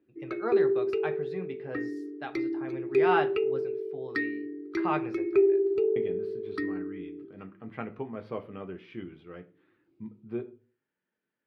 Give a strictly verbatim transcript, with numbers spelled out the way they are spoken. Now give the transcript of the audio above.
in the earlier books, I presume because that was a time when Riyadh wasn't fully cognizant of it. Again, this is just my read, and I'm I'm trying to put myself in other shoes, right? The